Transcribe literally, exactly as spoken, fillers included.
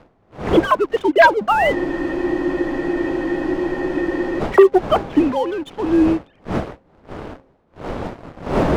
교복 같은 거는 저는